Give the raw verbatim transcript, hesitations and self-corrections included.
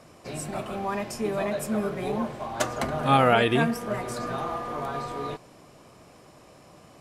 It's making one or two and it's moving. Alrighty. Here comes the next one.